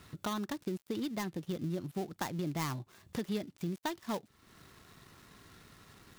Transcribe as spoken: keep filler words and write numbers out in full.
con các chiến sĩ đang thực hiện nhiệm vụ tại biển đảo, thực hiện chính sách hậu